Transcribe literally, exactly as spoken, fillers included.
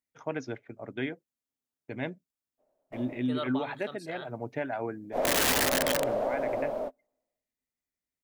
خالص غير في الأرضية، تمام، ال كده ال أربعة من الوحدات اللي هي خمسة ها؟ الألموتال أو ال المعالج ده